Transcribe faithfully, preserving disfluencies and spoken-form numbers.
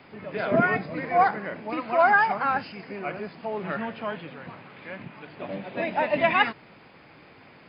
Yeah. Before, before, before I ask, I just told her. There's no charges right now. Okay? Let's go. Wait, uh, there has